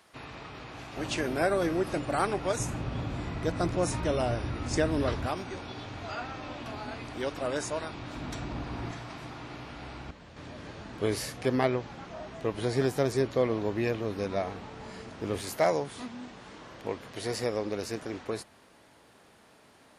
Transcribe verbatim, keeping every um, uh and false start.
ocho de enero y muy temprano, pues. ¿Qué tanto hace que la hicieron el cambio? Y otra vez ahora. Pues qué malo. Pero pues así le están haciendo todos los gobiernos de, la, de los estados. Uh-huh. Porque pues es a donde les entra el impuesto.